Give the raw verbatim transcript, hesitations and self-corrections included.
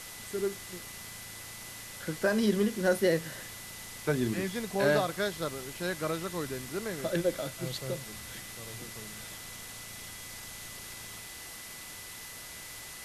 kırk tane yirmilik mi nasıl yani? Benzini koydu evet. Arkadaşlar. Şeye garaja koydu Emzi değil mi Emzi? Aynen kalkmıştı. Evet, evet.